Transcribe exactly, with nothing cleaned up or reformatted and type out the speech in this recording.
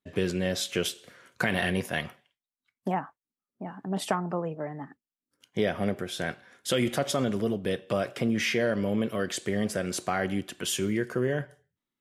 business, just kind of anything. Yeah. Yeah. I'm a strong believer in that. Yeah, one hundred percent. So you touched on it a little bit, but can you share a moment or experience that inspired you to pursue your career?